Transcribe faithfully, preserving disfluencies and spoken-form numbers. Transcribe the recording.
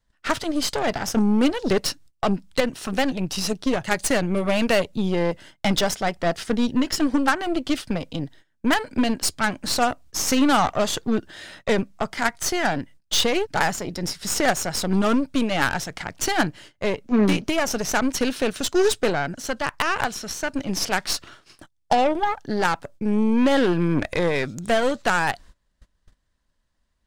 haft en historie, der så minder lidt om den forvandling, de så giver karakteren Miranda i uh, And Just Like That. Fordi Nixon, hun var nemlig gift med en mand, men sprang så senere også ud. Øhm, og karakteren Che, der altså identificerer sig som non-binær, altså karakteren, øh, mm. det, det er altså det samme tilfælde for skuespilleren. Så der er altså sådan en slags overlap mellem, øh, hvad der